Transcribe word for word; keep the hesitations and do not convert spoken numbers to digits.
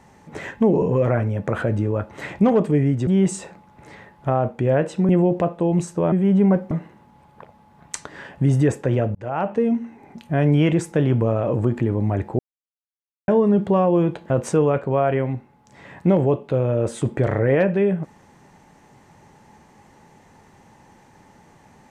Ну, ранее проходила. Ну, вот вы видите, здесь опять мы его потомство видим. Везде стоят даты нереста, либо выклева малькова. Мелоны плавают, целый аквариум. Ну, вот э, суперреды.